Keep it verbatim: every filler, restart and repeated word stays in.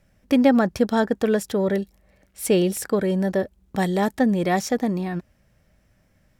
ത്തിന്റെ മധ്യഭാഗത്തുള്ള സ്റ്റോറിൽ സെയിൽസ് കുറയുന്നത് വല്ലാത്ത നിരാശ തന്നെയാണ്.